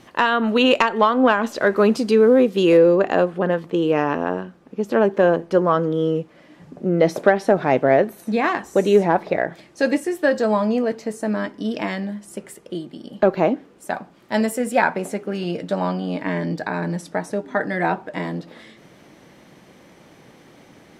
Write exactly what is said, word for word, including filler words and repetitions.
Um, we, at long last, are going to do a review of one of the, uh, I guess they're like the DeLonghi Nespresso hybrids. Yes. What do you have here? So this is the DeLonghi Latissima E N six eighty. Okay. So, and this is, yeah, basically DeLonghi and uh, Nespresso partnered up, and